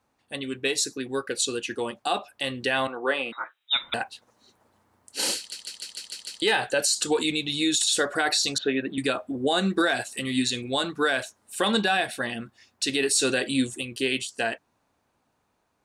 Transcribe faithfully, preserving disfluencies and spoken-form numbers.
and you would basically work it so that you're going up and down range. That. Yeah, that's what you need to use to start practicing so that you got one breath and you're using one breath from the diaphragm to get it so that you've engaged that